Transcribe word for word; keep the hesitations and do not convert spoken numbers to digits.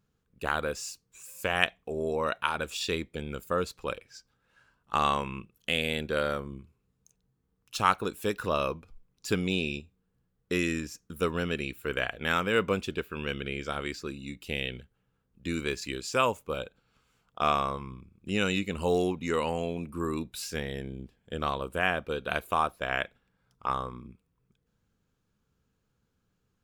got us fat or out of shape in the first place. Um, and um, Chocolate Fit Club, to me, is the remedy for that. Now, there are a bunch of different remedies. Obviously, you can do this yourself, but, um, you know, you can hold your own groups and, and all of that. But I thought that um,